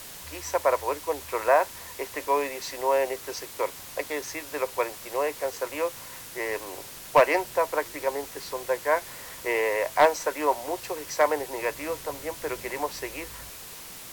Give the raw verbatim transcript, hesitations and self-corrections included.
quizá para poder controlar este COVID diecinueve en este sector. Hay que decir, de los cuarenta y nueve que han salido, eh, cuarenta prácticamente son de acá. Eh, han salido muchos exámenes negativos también, pero queremos seguir